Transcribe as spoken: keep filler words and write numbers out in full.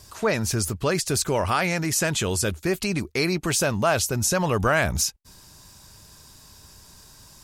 Quince is the place to score high-end essentials at fifty to eighty percent less than similar brands.